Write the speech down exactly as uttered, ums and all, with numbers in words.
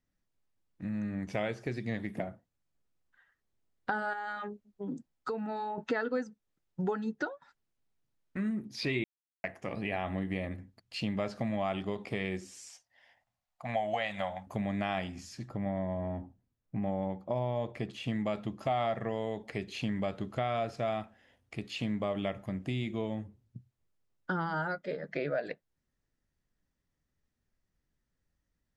Mm, ¿sabes qué significa? Ah, como que algo es bonito. Mm, sí, exacto, ya, muy bien. Chimba es como algo que es como bueno, como nice, como, como, oh, qué chimba tu carro, qué chimba tu casa, qué chimba hablar contigo. Ah, ok, ok, vale.